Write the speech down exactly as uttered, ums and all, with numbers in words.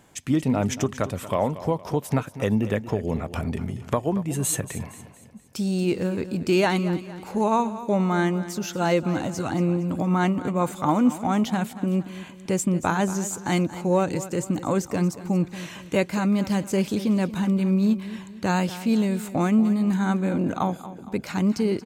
Spielt in einem Stuttgarter Frauenchor kurz nach Ende der Corona-Pandemie. Warum dieses Setting? Die äh, Idee, einen Chorroman zu schreiben, also einen Roman über Frauenfreundschaften, dessen Basis ein Chor ist, dessen Ausgangspunkt, der kam mir tatsächlich in der Pandemie, da ich viele Freundinnen habe und auch Bekannte,